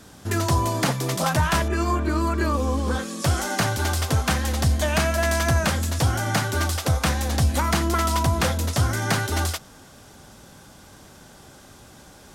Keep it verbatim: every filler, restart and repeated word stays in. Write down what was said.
Do what I do, do, do. Let's turn up the band. Yeah. Let's turn up the band. Come on. Let's turn up.